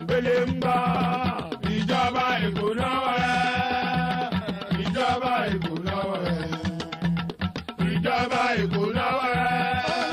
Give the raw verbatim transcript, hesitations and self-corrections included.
gbélé ń gbọ́. Ìjọba Èkó náwó rẹ̀. Ìjọba Èkó náwó rẹ̀. Ìjọba Èkó náwó rẹ̀.